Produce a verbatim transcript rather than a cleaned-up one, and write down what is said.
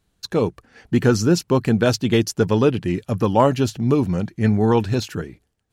scope because this book investigates the validity of the largest movement in world history.